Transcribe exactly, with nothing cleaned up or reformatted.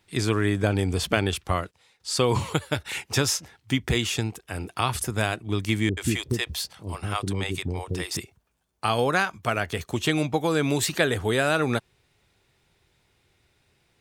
is already done in the Spanish part. So just be patient, and after that we'll give you a few tips on how to make it more tasty. Ahora, para que escuchen un poco de música, les voy a dar una